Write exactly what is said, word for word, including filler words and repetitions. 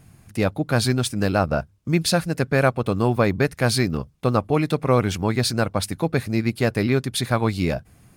Τιακού καζίνο στην Ελλάδα. Μην ψάχνετε πέρα από το Novibet Casino, τον απόλυτο προορισμό για συναρπαστικό παιχνίδι και ατελείωτη ψυχαγωγία.